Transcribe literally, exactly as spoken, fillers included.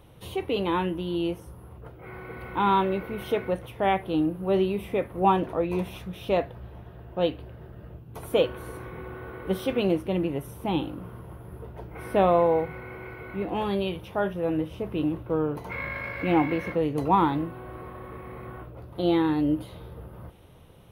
shipping on these, um, if you ship with tracking, whether you ship one or you sh ship like six, the shipping is going to be the same. So you only need to charge them the shipping for, you know, basically the one. And